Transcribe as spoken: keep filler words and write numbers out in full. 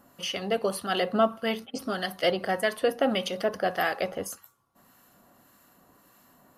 შემდეგ ოსმალებმა ბერთის მონასტერი გაძარცვეს და მეჩეთად გადააკეთეს.